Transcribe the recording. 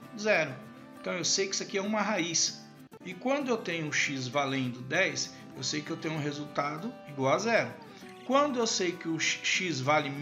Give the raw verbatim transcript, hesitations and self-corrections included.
zero. Então eu sei que isso aqui é uma raiz. E quando eu tenho x valendo dez, eu sei que eu tenho um resultado igual a zero. Quando eu sei que o x vale